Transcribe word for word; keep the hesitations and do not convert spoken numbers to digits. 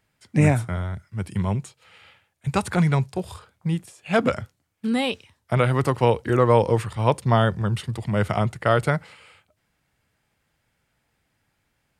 ja. met, uh, met iemand. En dat kan hij dan toch niet hebben. Nee. En daar hebben we het ook wel eerder wel over gehad. Maar, maar misschien toch om even aan te kaarten.